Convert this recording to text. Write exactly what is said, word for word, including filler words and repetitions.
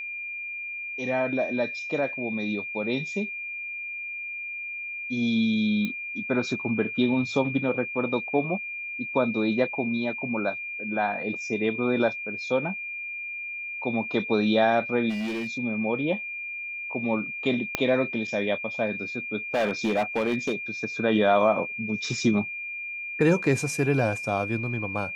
Era la, la chica era como medio forense y, y- pero se convertía en un zombie, no recuerdo cómo, y cuando ella comía como la, la- el cerebro de las personas, como que podía revivir en su memoria como qué, qué era lo que les había pasado. Entonces, pues claro, si era forense, pues eso le ayudaba muchísimo. Creo que esa serie la estaba viendo mi mamá.